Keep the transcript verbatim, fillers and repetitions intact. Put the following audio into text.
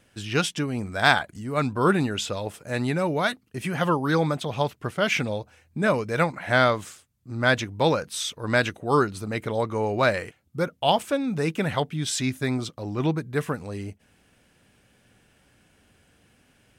Just doing that, you unburden yourself. And you know what? If you have a real mental health professional, no, they don't have magic bullets or magic words that make it all go away. But often they can help you see things a little bit differently.